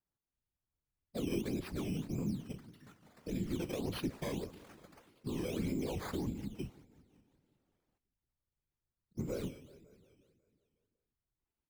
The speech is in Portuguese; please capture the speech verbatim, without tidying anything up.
Aí ele fica muito bonito. Ele vira pra você e fala, leve ao seu líder. Velho.